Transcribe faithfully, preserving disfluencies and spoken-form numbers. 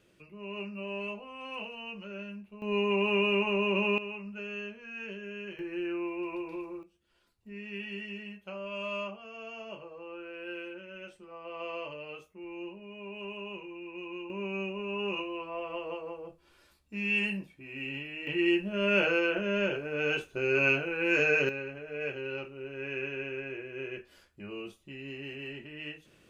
Justitia